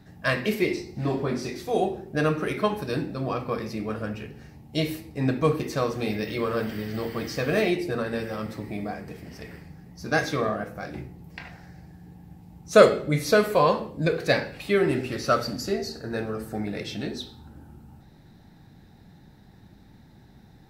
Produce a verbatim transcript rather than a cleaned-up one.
And if it's zero point six four, then I'm pretty confident that what I've got is E one hundred. If in the book it tells me that E one hundred is zero point seven eight, then I know that I'm talking about a different thing. So that's your R F value. So we've so far looked at pure and impure substances and then what a formulation is.